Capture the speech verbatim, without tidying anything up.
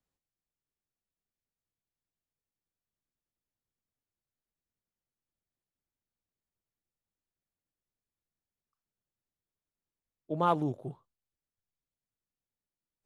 O maluco.